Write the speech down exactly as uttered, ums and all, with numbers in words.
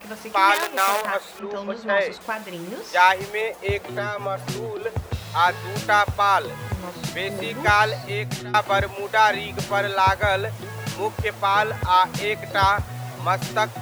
que você quiser colocar. Então, nos nossos quadrinhos, बेसिकल एकटा Bermuda rig पर लागल मुख्य पाल आ एकटा मस्तक